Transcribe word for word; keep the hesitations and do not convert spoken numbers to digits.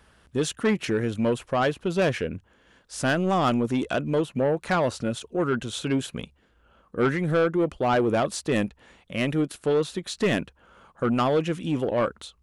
This creature, his most prized possession, San Lan with the utmost moral callousness ordered to seduce me, urging her to apply without stint and to its fullest extent her knowledge of evil arts.